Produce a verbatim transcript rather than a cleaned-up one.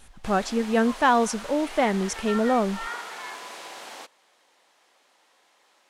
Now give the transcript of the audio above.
A party of young fowls of all families came along.